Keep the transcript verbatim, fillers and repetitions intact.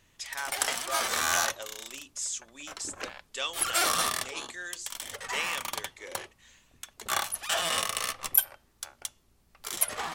Tablet brought to you by Elite Sweets, the donut makers. Damn, they're good.